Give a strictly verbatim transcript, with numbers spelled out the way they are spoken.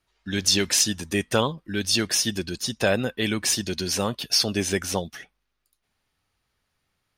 Le dioxyde d'étain, le dioxyde de titane et l'oxyde de zinc sont des exemples.